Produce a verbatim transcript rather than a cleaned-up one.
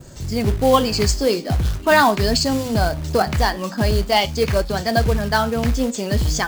这个玻璃是碎的，会让我觉得生命的短暂。我们可以在这个短暂的过程当中尽情的去享